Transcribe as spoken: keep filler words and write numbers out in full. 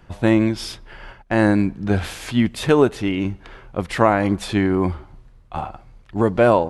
things and the futility of trying to uh, rebel